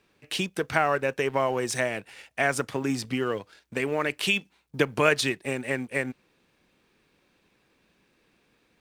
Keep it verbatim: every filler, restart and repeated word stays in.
keep the power that they've always had as a police bureau. They want to keep the budget and and and